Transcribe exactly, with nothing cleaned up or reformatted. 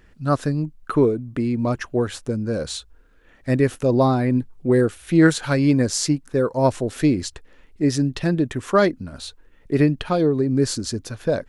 Nothing could be much worse than this. And if the line, where fierce hyenas seek their awful feast, is intended to frighten us, it entirely misses its effect.